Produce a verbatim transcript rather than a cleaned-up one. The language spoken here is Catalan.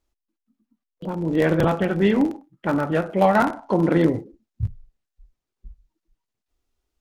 La muller de la perdiu tan aviat plora com riu.